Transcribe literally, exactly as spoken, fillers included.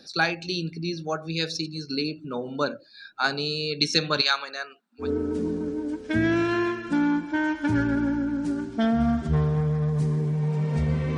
Slightly increase what we have seen is late November आणि December या महिन्यात.